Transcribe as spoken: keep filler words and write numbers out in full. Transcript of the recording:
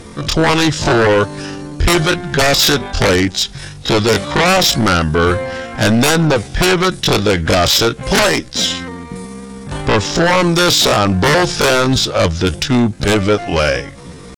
twenty-four pivot gusset plates to the cross member and then the pivot to the gusset plates. Perform this on both ends of the two pivot leg.